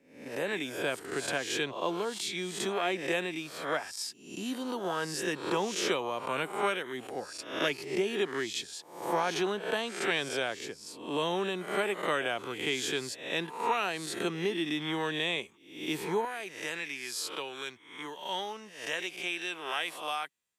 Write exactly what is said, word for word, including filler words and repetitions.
Identity theft protection alerts you to identity threats, even the ones that don't show up on a credit report, like data breaches, fraudulent bank transactions, loan and credit card applications, and crimes committed in your name. If your identity is stolen, your own dedicated LifeLock